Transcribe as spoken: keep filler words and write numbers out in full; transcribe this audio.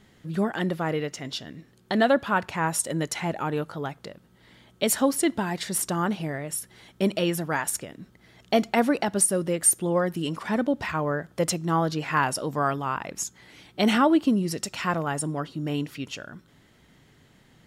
your undivided attention, another podcast in the TED Audio Collective. It's hosted by Tristan Harris and Asa Raskin, and every episode they explore the incredible power that technology has over our lives and how we can use it to catalyze a more humane future.